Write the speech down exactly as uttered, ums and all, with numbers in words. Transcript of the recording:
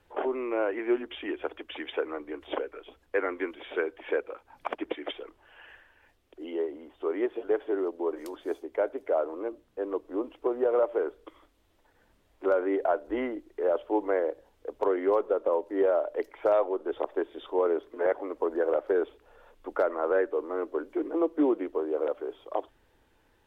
έχουν ιδεολειψίες. Αυτοί ψήφισαν εναντίον της ΦΕΤΑ, εναντίον της, της ΣΕΤΑ. Αυτοί ψήφισαν. Οι, οι ιστορίες ελεύθερου εμπορίου ουσιαστικά τι κάνουν, ενοποιούν τις προδιαγραφές. Δηλαδή αντί ας πούμε προϊόντα τα οποία εξάγονται σε αυτές τις χώρες να έχουν προδιαγραφές του Καναδά ή των ΗΠΑ, ενοποιούνται οι προδιαγραφές.